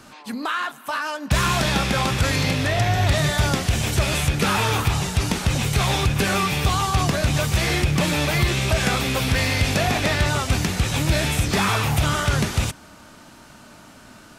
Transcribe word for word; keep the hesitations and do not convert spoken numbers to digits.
You might find out if you're dreaming. Just go, go too far with your deep belief in the meaning. It's your turn.